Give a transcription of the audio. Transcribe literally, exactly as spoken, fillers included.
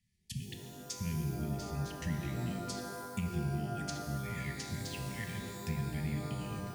Ivan Wilson's printing notes. Ethan Walling's early access writer. The NVIDIA blog.